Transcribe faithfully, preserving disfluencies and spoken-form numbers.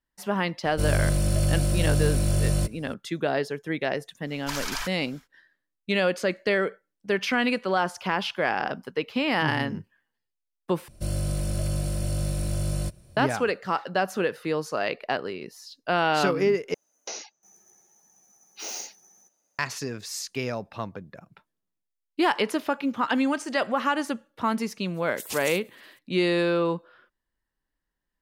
behind Tether, and you know the, the you know two guys or three guys depending on what you think. You know, it's like they're they're trying to get the last cash grab that they can. Mm. Before that's yeah. what it co- that's what it feels like, at least. Um, so it, it massive scale pump and dump. Yeah, it's a fucking. I mean, what's the de- well? How does a Ponzi scheme work? Right, you.